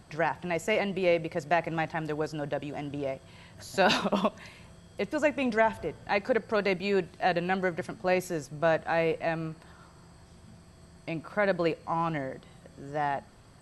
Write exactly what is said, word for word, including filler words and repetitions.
draft. And I say N B A because back in my time there was no W N B A. So it feels like being drafted. I could have pro debuted at a number of different places, but I am incredibly honored that